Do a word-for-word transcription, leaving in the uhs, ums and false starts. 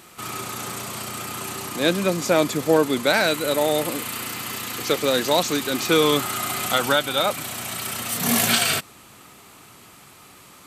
The engine doesn't sound too horribly bad at all, except for that exhaust leak, until I rev it up.